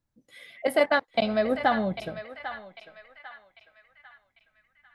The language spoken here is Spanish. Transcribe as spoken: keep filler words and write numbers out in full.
Ese también me gusta mucho.